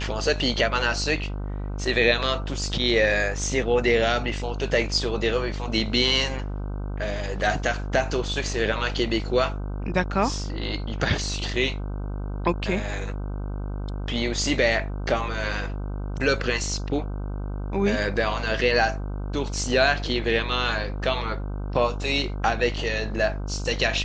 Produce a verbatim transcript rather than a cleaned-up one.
Ils font ça, puis cabane à sucre, c'est vraiment tout ce qui est euh, sirop d'érable. Ils font tout avec du sirop d'érable, ils font des beans, euh, de la tarte, tarte au sucre, c'est vraiment québécois. D'accord. C'est hyper sucré. Ok. Euh, puis aussi, ben, comme euh, plats principaux, oui. euh, ben, on aurait la tourtière qui est vraiment euh, comme un pâté avec euh, de la steak haché.